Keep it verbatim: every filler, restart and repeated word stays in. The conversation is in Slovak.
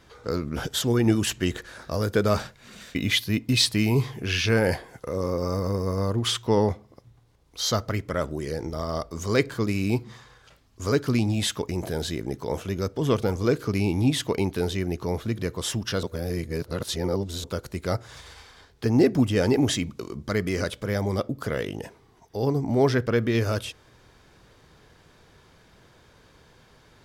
svoj neúspech, ale teda istý, istý že uh, Rusko sa pripravuje na vleklý, vleklý nízkointenzívny konflikt. A pozor, ten vleklý nízkointenzívny konflikt ako súčasť taktika, ten nebude a nemusí prebiehať priamo na Ukrajine. On môže prebiehať